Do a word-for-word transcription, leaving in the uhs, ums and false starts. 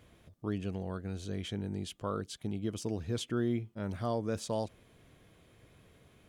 regional organization in these parts. Can you give us a little history on how this all